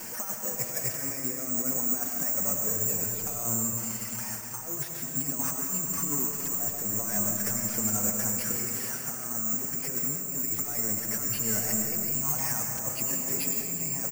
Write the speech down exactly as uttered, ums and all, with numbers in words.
process, if I may, you know, and one last thing about this is, um, I was, you know, how do you prove domestic violence coming from another country? Um, because many of these migrants come here and they may not have documentation. They may have